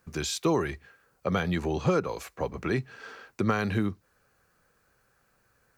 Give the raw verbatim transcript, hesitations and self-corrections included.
this story, a man you've all heard of, probably, the man who...